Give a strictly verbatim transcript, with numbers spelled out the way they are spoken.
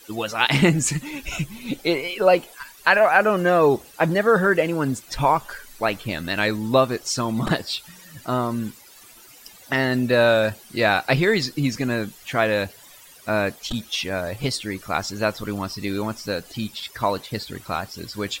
was I? it, it, like I don't I don't know. I've never heard anyone talk like him, and I love it so much. Um, and uh, yeah, I hear he's he's gonna try to uh, teach uh, history classes. That's what he wants to do. He wants to teach college history classes, which